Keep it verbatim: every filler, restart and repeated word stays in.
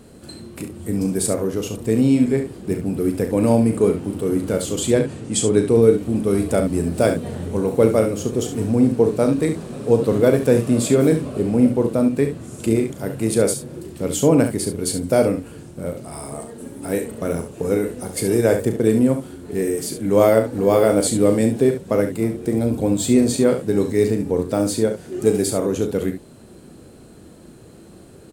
en un desarrollo sostenible, desde el punto de vista económico, desde el punto de vista social y sobre todo desde el punto de vista ambiental. Por lo cual para nosotros es muy importante otorgar estas distinciones, es muy importante que aquellas personas que se presentaron uh, a, a, para poder acceder a este premio eh, lo, hagan, lo hagan asiduamente para que tengan conciencia de lo que es la importancia del desarrollo territorial.